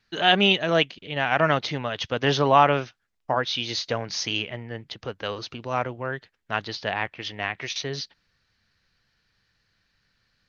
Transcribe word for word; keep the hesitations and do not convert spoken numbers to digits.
I mean, like, you know, I don't know too much, but there's a lot of parts you just don't see, and then to put those people out of work, not just the actors and actresses.